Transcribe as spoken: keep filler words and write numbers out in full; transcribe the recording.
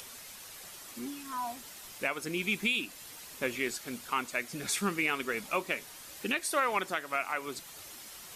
Meow. That was an E V P, because she is con contacting us from beyond the grave. Okay, the next story I want to talk about, I was